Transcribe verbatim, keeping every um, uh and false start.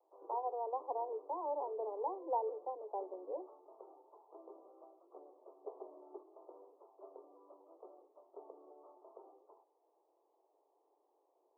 बाहर वाला हरा हिस्सा और अंदर वाला लाल हिस्सा निकाल देंगे।